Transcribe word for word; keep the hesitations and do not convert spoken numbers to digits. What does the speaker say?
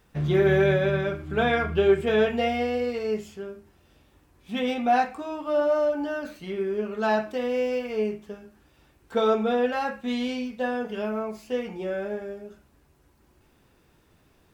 Adieu, fleur de jeunesse, j'ai ma couronne sur la tête, comme la fille d'un grand seigneur.